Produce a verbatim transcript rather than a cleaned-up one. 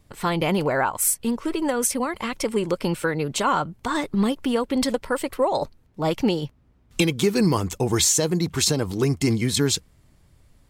Find anywhere else, including those who aren't actively looking for a new job, but might be open to the perfect role, like me. In a given month, over seventy percent of LinkedIn users